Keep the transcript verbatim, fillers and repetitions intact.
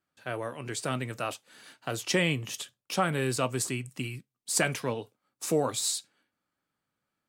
how our understanding of that has changed. China is obviously the central force